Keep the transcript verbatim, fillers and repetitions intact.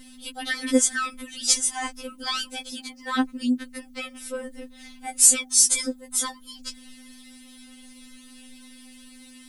He planned his hound to reach his hag, implying that he did not mean to contend further, and said, still with some heat,